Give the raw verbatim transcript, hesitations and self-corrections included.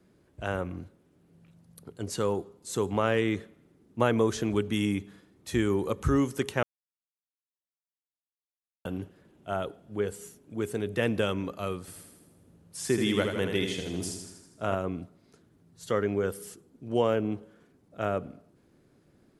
Um, and so, so my my motion would be to approve the county plan uh, with with an addendum of city, city recommendations, um, starting with one. Uh,